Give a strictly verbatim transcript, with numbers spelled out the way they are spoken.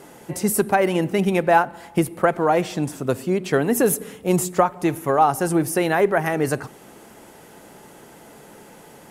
anticipating and thinking about his preparations for the future. And this is instructive for us. As we've seen, Abraham is a